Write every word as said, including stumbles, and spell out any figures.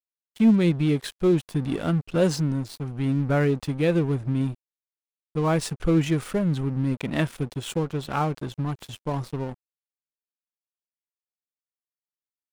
You may be exposed to the unpleasantness of being buried together with me, though I suppose your friends would make an effort to sort us out as much as possible."